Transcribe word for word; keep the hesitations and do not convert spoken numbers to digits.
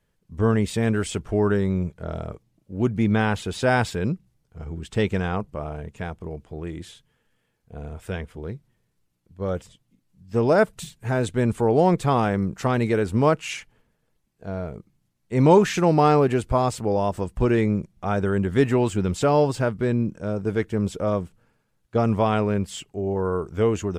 Bernie Sanders supporting uh, would-be mass assassin uh, who was taken out by Capitol Police, uh, thankfully. But the left has been for a long time trying to get as much uh, emotional mileage as possible off of putting either individuals who themselves have been uh, the victims of gun violence or those who are the